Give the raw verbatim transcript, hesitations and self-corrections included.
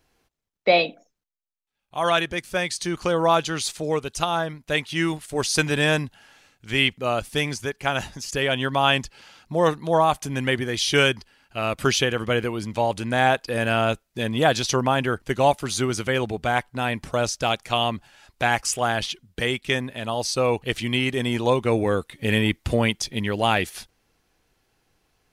Thanks. All righty. Big thanks to Claire Rogers for the time. Thank you for sending in the uh, things that kind of stay on your mind more more often than maybe they should. Uh, appreciate everybody that was involved in that. And, uh, and yeah, just a reminder, the Golfers Zoo is available, back nine press dot com backslash bacon. And also, if you need any logo work at any point in your life,